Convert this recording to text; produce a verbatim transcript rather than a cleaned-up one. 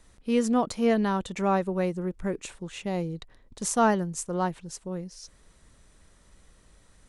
He is not here now to drive away the reproachful shade, to silence the lifeless voice.